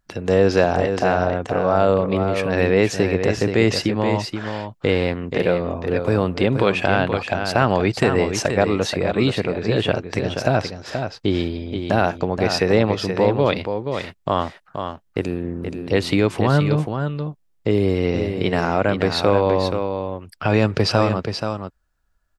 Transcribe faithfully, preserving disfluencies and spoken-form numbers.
¿Entendés? O sea, está probado mil millones de veces que te hace pésimo, em, pero después de un tiempo ya nos cansamos, ¿viste? De sacar los cigarrillos, lo que sea, ya te cansás. Y nada, como que cedemos un poco y ah, él, él siguió fumando. eh, y nada, ahora empezó, había empezado a notar